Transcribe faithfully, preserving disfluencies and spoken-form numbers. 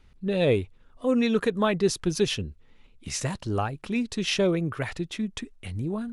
Nay, only look at my disposition. Is that likely to show ingratitude to anyone?